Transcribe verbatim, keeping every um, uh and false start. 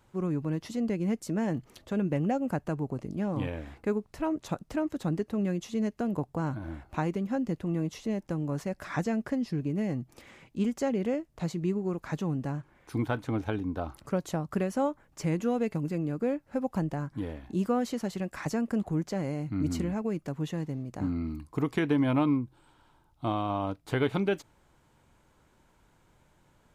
으로 이번에 추진되긴 했지만 저는 맥락은 같다 보거든요. 예. 결국 트럼프, 저, 트럼프 전 대통령이 추진했던 것과 예. 바이든 현 대통령이 추진했던 것의 가장 큰 줄기는 일자리를 다시 미국으로 가져온다. 중산층을 살린다. 그렇죠. 그래서 제조업의 경쟁력을 회복한다. 예. 이것이 사실은 가장 큰 골자에 음. 위치를 하고 있다 보셔야 됩니다. 음. 그렇게 되면은 어, 제가 현대